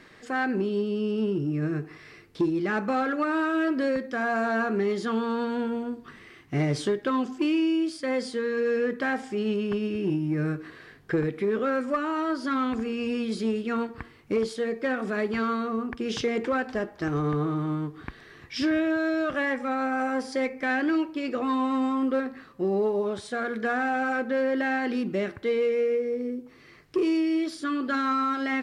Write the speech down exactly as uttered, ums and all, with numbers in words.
Famille qui là-bas loin de ta maison, est-ce ton fils, est-ce ta fille que tu revois en vision, et ce cœur vaillant qui chez toi t'attend? Je rêve à ces canons qui grondent aux soldats de la liberté qui sont dans l'infini.